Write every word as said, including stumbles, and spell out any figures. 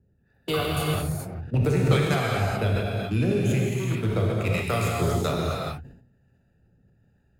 Mutta sitten oli tämmöinen, että löysin kylpytakkini taskusta